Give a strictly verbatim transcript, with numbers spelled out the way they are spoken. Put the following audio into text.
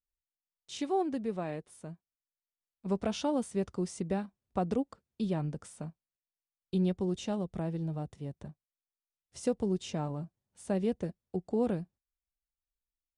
Чего он добивается? Вопрошала Светка у себя, подруг и Яндекса. И не получала правильного ответа. Все получала: советы, укоры.